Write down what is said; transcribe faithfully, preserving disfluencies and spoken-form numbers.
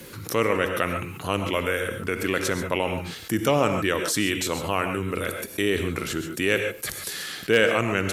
Förra veckan handlade det till exempel om titandioxid som har numret E ett sju ett. Det används